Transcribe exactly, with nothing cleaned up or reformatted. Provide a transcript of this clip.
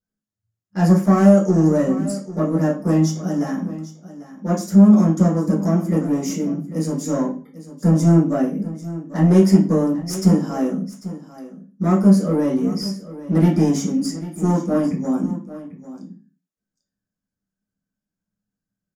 As a fire overwhelms what would have quenched a lamp, what's thrown on top of the conflagration is absorbed, consumed by it, and makes it burn still higher. Marcus Aurelius, Meditations four point one.